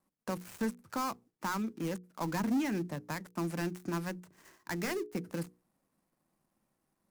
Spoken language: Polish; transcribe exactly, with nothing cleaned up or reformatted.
to wszystko tam jest ogarnięte, tak? Są wręcz nawet agencje, które